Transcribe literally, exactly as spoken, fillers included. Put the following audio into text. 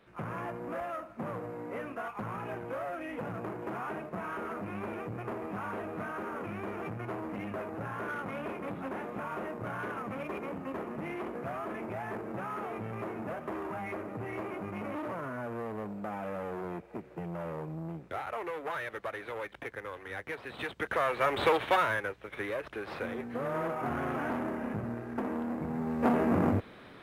I smell smoke in the auditorium. Charlie Brown, Charlie Brown, he's a clown. That's Charlie Brown. He's gonna get stoned. Just wait and see. Why is everybody always picking on me? I don't know why everybody's always picking on me. I guess it's just because I'm so fine, as the Fiestas say.